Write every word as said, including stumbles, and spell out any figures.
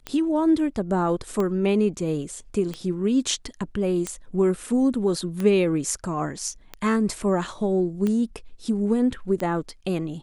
He wandered about for many days till he reached a place where food was very scarce, and for a whole week he went without any.